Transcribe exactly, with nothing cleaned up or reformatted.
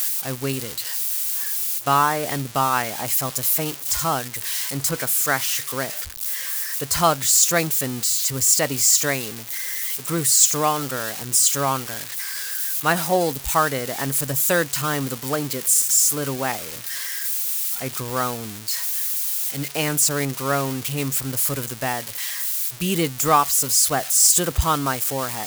I waited. By and by, I felt a faint tug and took a fresh grip. The tug strengthened to a steady strain. It grew stronger and stronger. My hold parted, and for the third time the blankets slid away. I groaned. An answering groan came from the foot of the bed. Beaded drops of sweat stood upon my forehead.